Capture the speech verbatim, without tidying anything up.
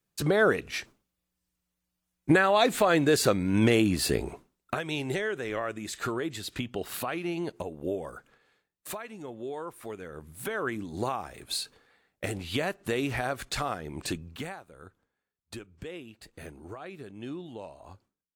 It's marriage. Now, I find this amazing. I mean, here they are, these courageous people fighting a war, fighting a war for their very lives, and yet they have time to gather, debate, and write a new law